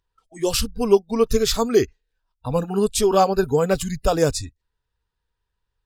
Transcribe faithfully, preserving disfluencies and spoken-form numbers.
ওই অসভ্য লোকগুলোর থেকে সামলে। আমার মনে হচ্ছে ওরা আমাদের গয়না চুরির তালে আছে।